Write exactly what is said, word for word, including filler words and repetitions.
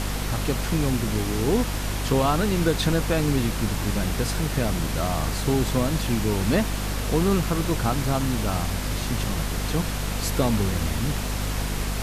밖에 풍경도 보고 좋아하는 임백천의 백뮤직도 듣고 가니까 상쾌합니다. 소소한 즐거움에 오늘 하루도 감사합니다. 신청하셨죠? 스탬블링